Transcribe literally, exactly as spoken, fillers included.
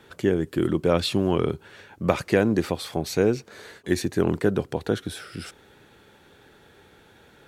avec l'opération euh, Barkhane des forces françaises. Et c'était dans le cadre de reportages que je